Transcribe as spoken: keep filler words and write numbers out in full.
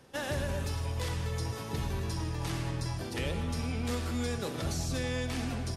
天国への螺旋